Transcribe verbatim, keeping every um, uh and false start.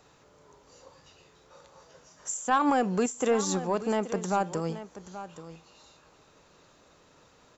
самое быстрое животное под водой